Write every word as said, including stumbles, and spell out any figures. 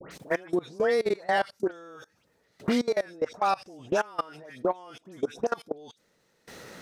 and it was made after he and the Apostle John had gone to the temple